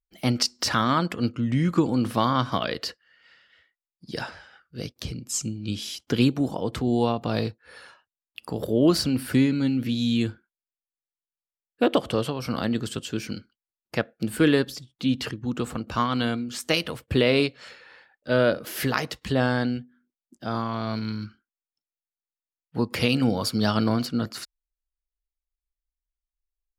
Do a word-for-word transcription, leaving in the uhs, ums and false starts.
enttarnt und Lüge und Wahrheit. Ja, wer kennt's nicht? Drehbuchautor bei großen Filmen wie... Ja doch, da ist aber schon einiges dazwischen. Captain Phillips, die Tribute von Panem, State of Play, äh, Flight Plan, ähm, Volcano aus dem Jahre neunzehnhundert.